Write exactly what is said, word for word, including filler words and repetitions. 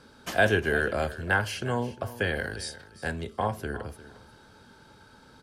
editor of National Affairs, and the author of